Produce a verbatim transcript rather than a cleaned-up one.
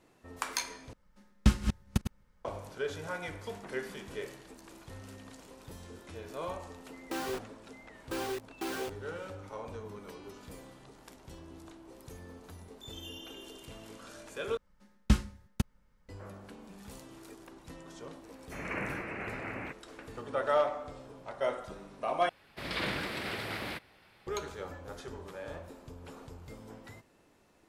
드레싱 향이 푹 될 수 있게 이렇게 해서 여기를 가운데 부분에 올려주세요. 샐러드 그죠? 여기다가 아까 남아 뿌려주세요. 야채 부분에.